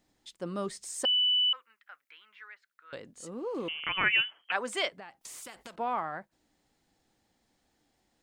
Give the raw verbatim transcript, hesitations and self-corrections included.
the most potent of dangerous goods. Ooh. That was it. That set the bar.